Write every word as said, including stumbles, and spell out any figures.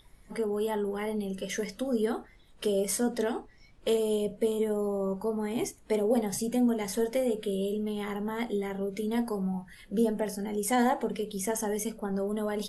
que voy al lugar en el que yo estudio, que es otro, eh, pero ¿cómo es? Pero bueno, sí tengo la suerte de que él me arma la rutina como bien personalizada, porque quizás a veces cuando uno va al